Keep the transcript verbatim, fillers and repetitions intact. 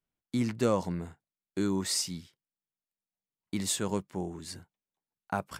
Ils dorment, eux aussi. Ils se reposent. Après